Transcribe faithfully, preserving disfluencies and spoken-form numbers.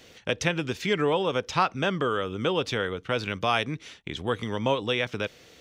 attended the funeral of a top member of the military with President Biden. He's working remotely after that